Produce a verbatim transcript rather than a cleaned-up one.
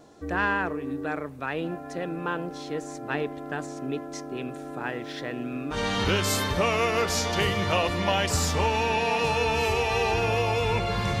Darüber weinte manches Weib, das mit dem falschen Mann. This thirsting of my soul